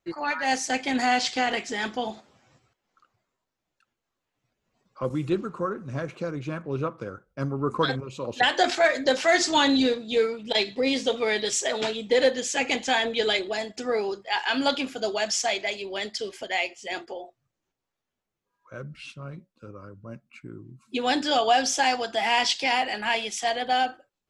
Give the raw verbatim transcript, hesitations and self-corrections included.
Record that second Hashcat example. Uh, we did record it, and Hashcat example is up there, and we're recording uh, this also. Not the first. The first one you you like breezed over this, and when you did it the second time, you like went through. I'm looking for the website that you went to for that example. Website that I went to. You went to a website with the Hashcat and how you set it up,